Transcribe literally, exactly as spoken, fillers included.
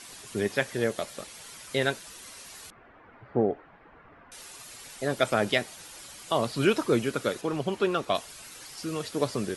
めちゃくちゃ良かった。え、なんか、そう。え、なんかさ、ギャああ、そう、住宅街、住宅街。これも本当になんか、普通の人が住んでる。